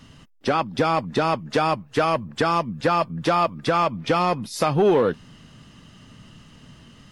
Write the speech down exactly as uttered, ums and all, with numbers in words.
Job, job, job, job, job, job, job, job, job, job, sahur.